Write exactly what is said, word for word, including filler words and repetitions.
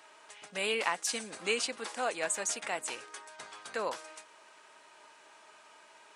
매일 아침 네 시부터 여섯 시까지 또